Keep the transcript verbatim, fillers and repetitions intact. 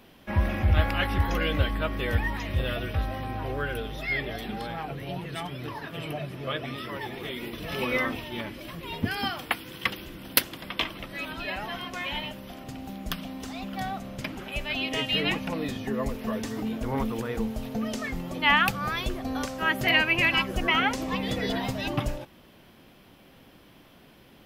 I actually poured it in that cup there, and uh, there's a board or there's a spoon there either way. It might be shorty cake. Here? Yeah. No! Ava, you don't either? Which one of these is yours? I'm going to try Drew. The one with the ladle. No? You want to sit over here next to Matt?